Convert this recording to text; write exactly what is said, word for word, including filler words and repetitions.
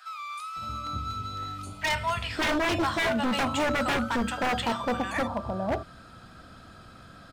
প্ৰেমৰ দিশত বিবাহৰ বাবে যোগ্য পাত্ৰ পাত্ৰসকলৰ